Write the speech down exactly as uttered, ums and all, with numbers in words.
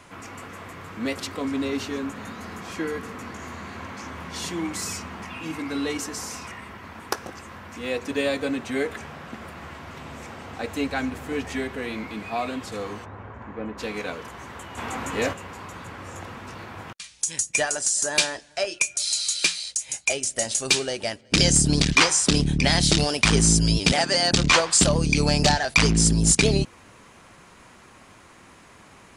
Match combination, shirt, shoes, even the laces. Yeah, today I'm gonna jerk. I think I'm the first jerker in, in Holland, so we're gonna check it out. Yeah? Dollar sign H. A stands for hooligan. Miss me, miss me, now she wanna kiss me. Never ever broke, so you ain't gotta fix me. Skinny.